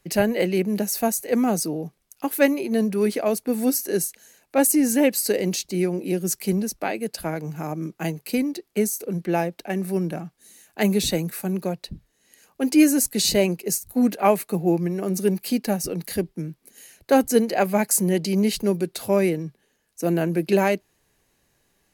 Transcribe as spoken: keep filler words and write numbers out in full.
Eltern erleben das fast immer so, auch wenn ihnen durchaus bewusst ist, was sie selbst zur Entstehung ihres Kindes beigetragen haben. Ein Kind ist und bleibt ein Wunder, ein Geschenk von Gott. Und dieses Geschenk ist gut aufgehoben in unseren Kitas und Krippen. Dort sind Erwachsene, die nicht nur betreuen, sondern begleiten,